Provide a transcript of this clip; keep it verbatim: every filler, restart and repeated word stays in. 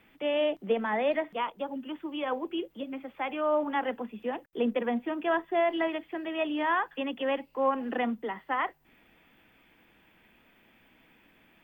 de maderas ya, ya cumplió su vida útil y es necesario una reposición. La intervención que va a hacer la Dirección de Vialidad tiene que ver con reemplazar